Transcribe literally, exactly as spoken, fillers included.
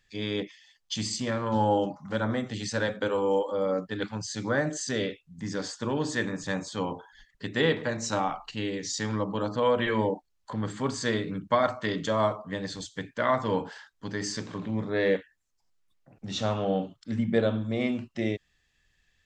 che ci siano veramente ci sarebbero eh, delle conseguenze disastrose, nel senso che te pensa che se un laboratorio, come forse in parte già viene sospettato, potesse produrre, diciamo, liberamente